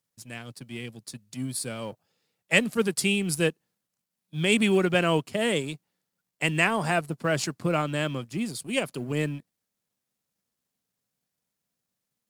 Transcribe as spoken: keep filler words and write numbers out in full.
now to be able to do so. And for the teams that maybe would have been okay and now have the pressure put on them of, Jesus, we have to win